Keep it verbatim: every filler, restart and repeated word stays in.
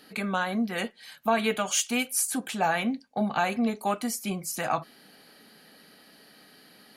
Die Gemeinde war jedoch stets zu klein, um eigene Gottesdienste abzuhalten.